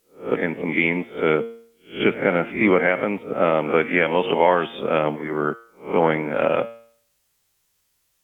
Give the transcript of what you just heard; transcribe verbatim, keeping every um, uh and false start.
uh, and some beans to just kind of see what happens. Um, but yeah, most of ours, um, we were going, uh,